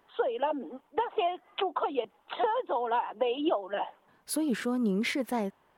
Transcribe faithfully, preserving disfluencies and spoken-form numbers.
水了，那些租客也撤走了，没有了。所以说您是在